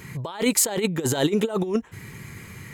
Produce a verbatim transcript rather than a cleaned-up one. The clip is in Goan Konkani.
बारीक सारीक गजालींक लागून